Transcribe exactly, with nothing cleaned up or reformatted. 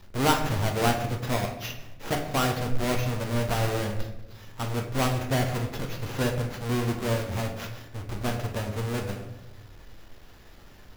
The latter had lighted a torch, set fire to a portion of the nearby ruins, and with brands therefrom touched the serpent's newly growing heads and prevented them from living.